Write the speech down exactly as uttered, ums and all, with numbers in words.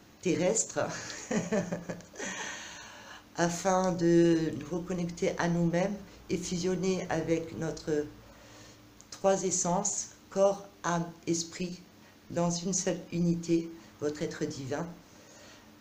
terrestre afin de nous reconnecter à nous-mêmes et fusionner avec notre trois essences, corps, âme, esprit, dans une seule unité, votre être divin,